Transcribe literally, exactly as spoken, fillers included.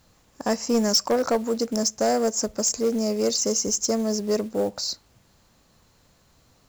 афина сколько будет настраиваться последняя версия системы sberbox